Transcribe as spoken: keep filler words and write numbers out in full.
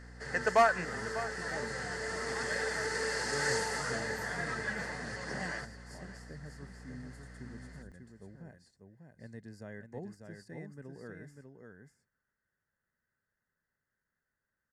Hit the button. Hit the button. Since they have refused to return to the west, the west, and they desired both to stay in Middle Earth, Middle Earth.